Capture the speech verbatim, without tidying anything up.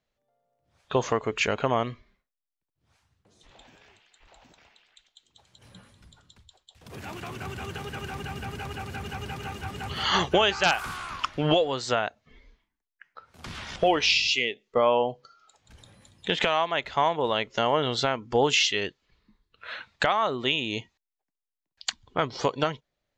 Go for a quick draw, come on. What is that? What was that? Horse shit, bro. Just got all my combo like that. What was that bullshit? Golly. I'm not